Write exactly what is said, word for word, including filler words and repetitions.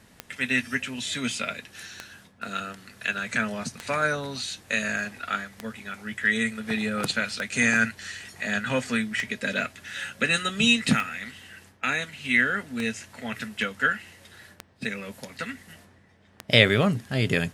committed ritual suicide. Um, and I kind of lost the files, and I'm working on recreating the video as fast as I can, and hopefully we should get that up. But in the meantime, I am here with Quantum Joker. Say hello, Quantum. Hey everyone, how you doing?